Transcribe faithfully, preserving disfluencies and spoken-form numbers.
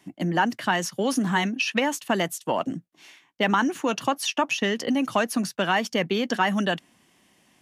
im Landkreis Rosenheim schwerst verletzt worden. Der Mann fuhr trotz Stoppschild in den Kreuzungsbereich der B dreihundert.